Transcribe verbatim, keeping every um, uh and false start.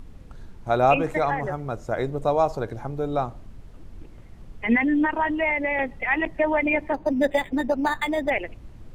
هلا بك يا ام محمد، سعيد بتواصلك. الحمد لله. انا المره اللي انا تو اتصل بك احمد الله على ذلك.